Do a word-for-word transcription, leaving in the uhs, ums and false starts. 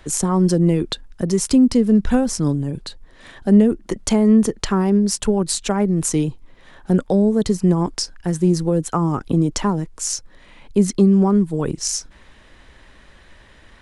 It sounds a note, a distinctive and personal note, a note that tends at times towards stridency, and all that is not, as these words are in italics, is in one voice.